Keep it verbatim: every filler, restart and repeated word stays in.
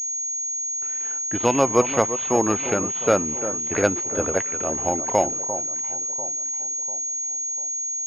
Die Sonderwirtschaftszone Shenzhen grenzt direkt an Hongkong.